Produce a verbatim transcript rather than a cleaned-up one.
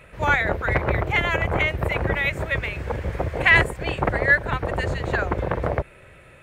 Choir for your ten out of ten synchronized swimming. Cast me for your competition show.